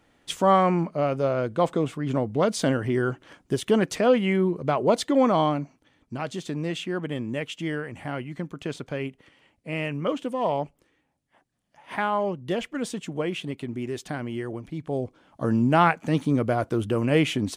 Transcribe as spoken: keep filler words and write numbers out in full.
It's from uh, the Gulf Coast Regional Blood Center here that's going to tell you about what's going on, not just in this year, but in next year, and how you can participate. And most of all, how desperate a situation it can be this time of year when people are not thinking about those donations.